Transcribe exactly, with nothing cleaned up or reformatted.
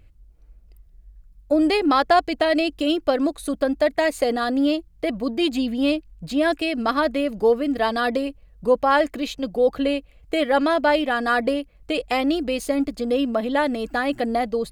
उं'दे माता पिता ने केईं प्रमुख सुतैंतरता सैनानियें ते बुद्धिजीवियें जि'यां के महादेव गोविंद रानाडे, गोपाल कृष्ण गोखले ते रमाबाई रानाडे ते एनी बेसेंट जनेही महिला नेताएं कन्नै दोस्ती कीती।